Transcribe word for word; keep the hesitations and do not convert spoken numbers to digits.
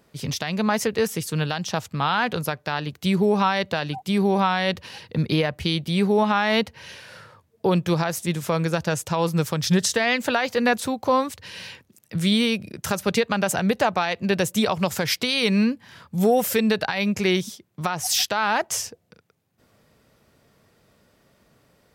nicht in Stein gemeißelt ist, sich so eine Landschaft malt und sagt, da liegt die Hoheit, da liegt die Hoheit, im E R P die Hoheit. Und du hast, wie du vorhin gesagt hast, tausende von Schnittstellen vielleicht in der Zukunft. Wie transportiert man das an Mitarbeitende, dass die auch noch verstehen, wo findet eigentlich was statt?